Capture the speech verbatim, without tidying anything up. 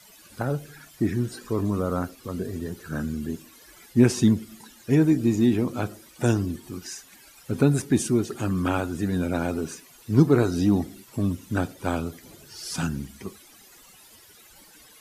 E Gilles formulará quando ele é grande. E assim, eu desejo a tantos, a tantas pessoas amadas e veneradas no Brasil, um Natal santo.